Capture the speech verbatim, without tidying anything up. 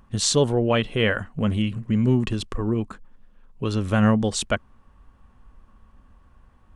His silver-white hair, when he removed his peruke, was a venerable spectre.